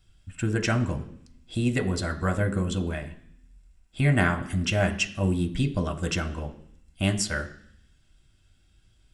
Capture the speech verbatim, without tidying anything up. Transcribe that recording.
Through the jungle, he that was our brother goes away. Hear now and judge, O ye people of the jungle. Answer,